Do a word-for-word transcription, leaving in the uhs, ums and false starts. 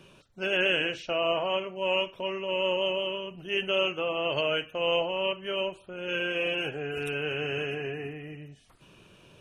They shall walk alone in the light of your face.